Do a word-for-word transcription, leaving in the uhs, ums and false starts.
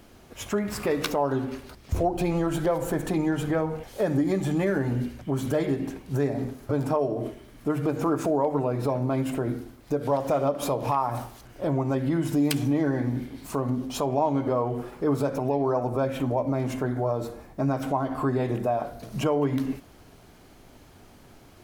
Streetscape started fourteen years ago, fifteen years ago, and the engineering was dated then. I've been told there's been three or four overlays on Main Street that brought that up so high. And when they used the engineering from so long ago, it was at the lower elevation of what Main Street was, and that's why it created that. Joey